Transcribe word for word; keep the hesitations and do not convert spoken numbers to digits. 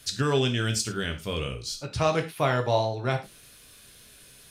Girl in your Instagram photos. Atomic fireball wrapped